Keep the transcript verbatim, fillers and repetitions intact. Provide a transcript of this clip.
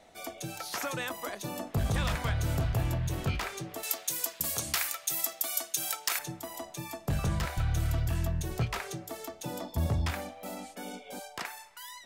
So damn fresh, hella fresh.